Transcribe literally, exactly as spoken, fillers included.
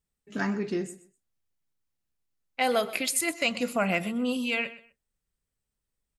languages. Hello, Kirsty. Thank you for having me here.